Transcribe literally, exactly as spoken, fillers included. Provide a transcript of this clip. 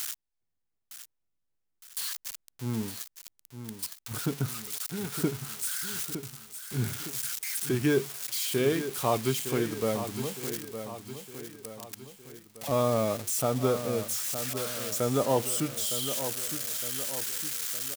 Hmm. Peki şey kardeş payıydı beğendin mi? Aa sen de evet sen de sen de absürt sen de absürt sen de absürt sen de